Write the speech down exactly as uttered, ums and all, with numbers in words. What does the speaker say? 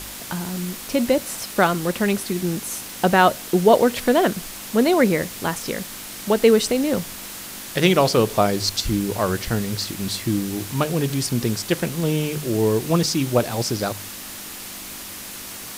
um, tidbits from returning students about what worked for them when they were here last year, what they wish they knew. I think it also applies to our returning students who might want to do some things differently or want to see what else is out